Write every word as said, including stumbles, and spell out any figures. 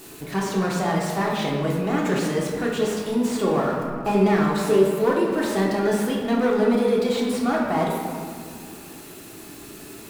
Customer satisfaction with mattresses purchased in-store. And now save forty percent on the Sleep Number limited edition smart bed